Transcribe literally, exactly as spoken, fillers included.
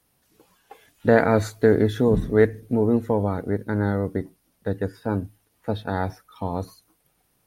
There are still issues with moving forward with anaerobic digestion, such as cost.